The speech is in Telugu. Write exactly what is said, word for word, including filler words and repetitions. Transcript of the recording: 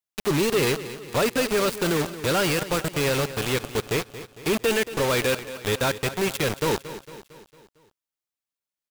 మీరే వైఫై వ్యవస్థను ఎలా ఏర్పాటు చేయాలో తెలియకపోతే ఇంటర్నెట్ ప్రొవైడర్ లేదా టెక్నీషియన్ తో